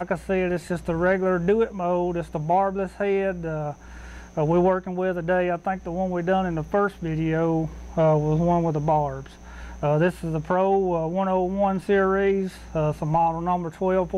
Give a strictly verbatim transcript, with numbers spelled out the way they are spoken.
Like I said, it's just a regular do-it mold. It's the barbless head uh, uh, we're working with today. I think the one we done in the first video uh, was one with the barbs. Uh, this is the Pro uh, one oh one series. Uh, it's a model number twelve